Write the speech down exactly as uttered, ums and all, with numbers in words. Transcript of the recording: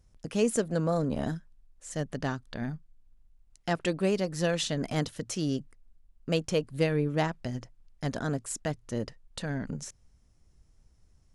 "A case of pneumonia," said the doctor, "after great exertion and fatigue, may take very rapid and unexpected turns."